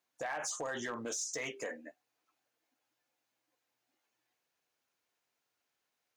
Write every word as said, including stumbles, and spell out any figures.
That's where you're mistaken.